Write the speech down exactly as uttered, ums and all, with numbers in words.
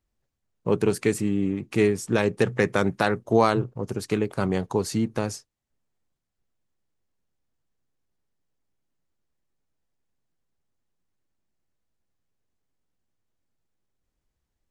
otros que sí, que es- la interpretan tal cual, otros que le cambian cositas.